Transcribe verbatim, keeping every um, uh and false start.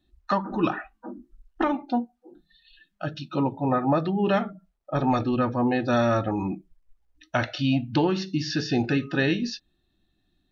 calcular. Pronto. Aqui colocou na armadura. A armadura vai me dar aqui dois e sessenta e três.